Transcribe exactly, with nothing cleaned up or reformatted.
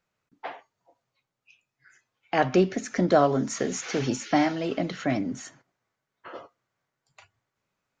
Our deepest condolences to his family and friends.